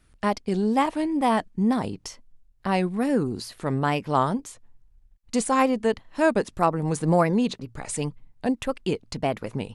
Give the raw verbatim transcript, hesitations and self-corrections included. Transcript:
At eleven that night, I rose from my glance, decided that Herbert's problem was the more immediately pressing, and took it to bed with me.